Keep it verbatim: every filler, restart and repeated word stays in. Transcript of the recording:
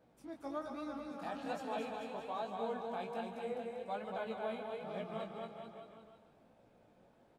इसमें कलर भी Atlas white, topaz gold, Titan के, पॉलीमेटालिक वाइट, रेड